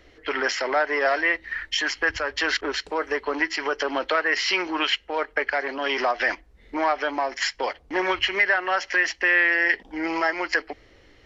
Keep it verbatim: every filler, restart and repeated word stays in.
salariale și în speță acest spor de condiții vătămătoare, singurul spor pe care noi îl avem. Nu avem alt spor. Nemulțumirea noastră este mai multe